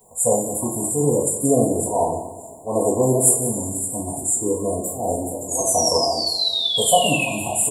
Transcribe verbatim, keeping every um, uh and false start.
saying that he considered experience as one of the greatest things in the history of mankind at some point. The second one has to